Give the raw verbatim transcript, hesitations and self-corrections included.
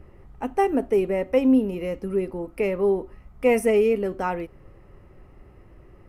အသက်မသေးပဲပိတ်မိနေတဲ့သူတွေကိုကယ်ဖို့ကယ်ဆယ်ရေးလုပ်သားတွေ